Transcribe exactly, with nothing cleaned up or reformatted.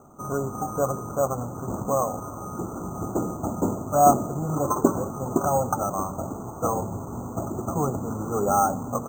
three, two seventy-seven, and three twelve. Well, but you didn't get the, the, the Cohen cut on it, so the cooling is really high. Okay.